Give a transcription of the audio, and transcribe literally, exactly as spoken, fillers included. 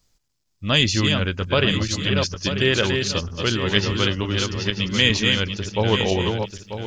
Naisjuunioride parimaks tunnistati Teele Utsal Põlva käsipalliklubist ning meesjuuniorites Vahur Oulu.